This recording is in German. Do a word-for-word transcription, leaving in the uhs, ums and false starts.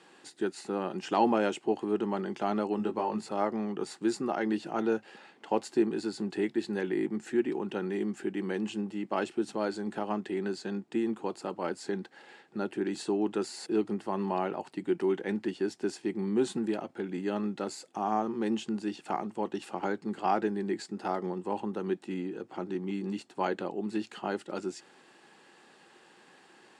Das ist jetzt ein Schlaumeier-Spruch, würde man in kleiner Runde bei uns sagen. Das wissen eigentlich alle. Trotzdem ist es im täglichen Erleben für die Unternehmen, für die Menschen, die beispielsweise in Quarantäne sind, die in Kurzarbeit sind, natürlich so, dass irgendwann mal auch die Geduld endlich ist. Deswegen müssen wir appellieren, dass A, Menschen sich verantwortlich verhalten, gerade in den nächsten Tagen und Wochen, damit die Pandemie nicht weiter um sich greift, als es